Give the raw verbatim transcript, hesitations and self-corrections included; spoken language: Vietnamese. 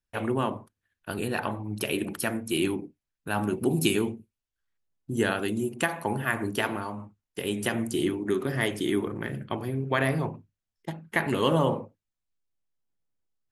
Ông đúng không? Ờ, nghĩa là ông chạy được một trăm triệu là ông được bốn triệu. Giờ tự nhiên cắt còn hai phần trăm mà ông chạy trăm triệu được có hai triệu mà ông thấy quá đáng không? Cắt cắt nữa luôn.